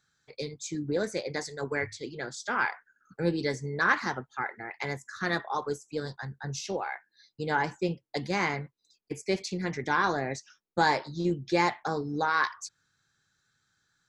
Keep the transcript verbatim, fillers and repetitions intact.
into real estate and doesn't know where to, you know, start, or maybe does not have a partner and is kind of always feeling un- unsure. You know, I think, again, it's fifteen hundred dollars, but you get a lot